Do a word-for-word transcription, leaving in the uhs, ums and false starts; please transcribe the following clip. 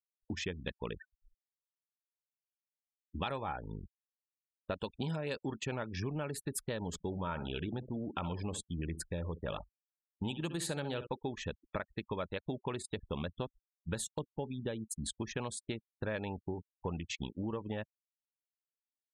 už je kdekoliv. Varování. Tato kniha je určena k žurnalistickému zkoumání limitů a možností lidského těla. Nikdo by se neměl pokoušet praktikovat jakoukoliv z těchto metod bez odpovídající zkušenosti, tréninku, kondiční úrovně